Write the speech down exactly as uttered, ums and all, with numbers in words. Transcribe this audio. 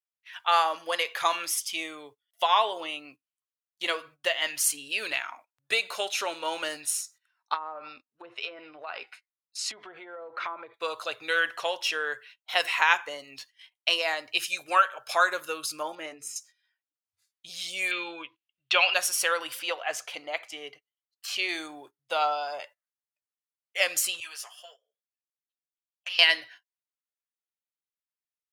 um, when it comes to following, you know, the M C U now. Big cultural moments um, within, like, superhero comic book, like, nerd culture have happened, and if you weren't a part of those moments, you don't necessarily feel as connected to the M C U as a whole. And